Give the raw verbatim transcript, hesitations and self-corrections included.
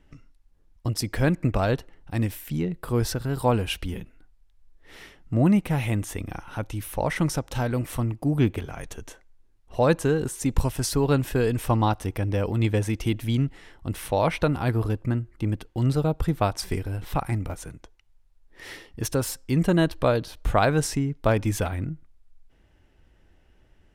Und sie könnten bald eine viel größere Rolle spielen. Monika Henzinger hat die Forschungsabteilung von Google geleitet. Heute ist sie Professorin für Informatik an der Universität Wien und forscht an Algorithmen, die mit unserer Privatsphäre vereinbar sind. Ist das Internet bald Privacy by Design?